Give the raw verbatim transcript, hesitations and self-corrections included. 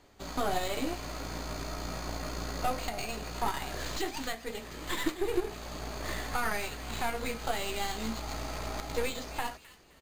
Play. Okay, fine. Just as I predicted. Alright, how do we play again? Do we just pass?